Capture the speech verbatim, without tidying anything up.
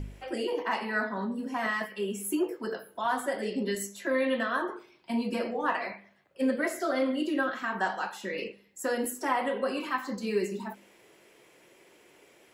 At your home, you have a sink with a faucet that you can just turn a knob and you get water. In the Bristol Inn, we do not have that luxury. So instead, what you'd have to do is you'd have